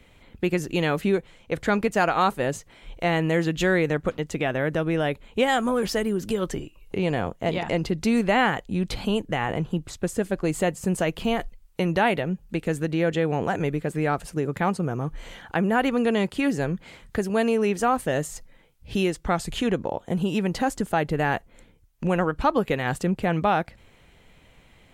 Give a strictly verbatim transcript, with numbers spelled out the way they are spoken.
Because, you know, if you if Trump gets out of office and there's a jury, they're putting it together, they'll be like, yeah, Mueller said he was guilty, you know. And, yeah. and to do that, you taint that. And he specifically said, since I can't indict him because the D O J won't let me because of the Office of Legal Counsel memo, I'm not even going to accuse him because when he leaves office, he is prosecutable. And he even testified to that when a Republican asked him, Ken Buck,